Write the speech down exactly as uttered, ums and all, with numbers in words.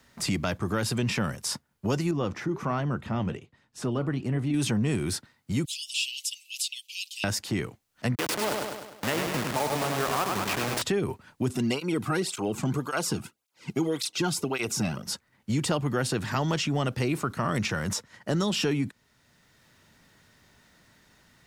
To you by Progressive Insurance. Whether you love true crime or comedy, celebrity interviews or news, you call the shots on what's in your podcast queue. And guess what? Now you can call them on your auto insurance too with the Name Your Price tool from Progressive. It works just the way it sounds. You tell Progressive how much you want to pay for car insurance, and they'll show you